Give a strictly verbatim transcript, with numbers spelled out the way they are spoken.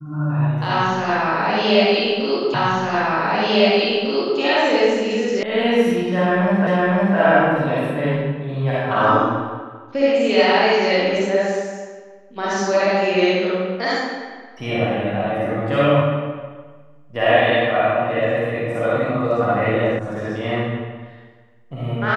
¿Y tú qué haces? Dices, me está un semestre y acabo. Felicidades, ya, ya estás más fuera que dentro. Sí, marica, dale. Según yo, ya debería acabar porque ya sé que solo tengo dos materias, entonces bien. Eh,